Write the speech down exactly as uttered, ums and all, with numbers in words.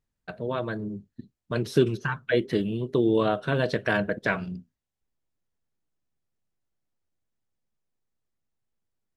เพราะว่ามันมันซึมซับไปถึงตัวข้าราชการประจำ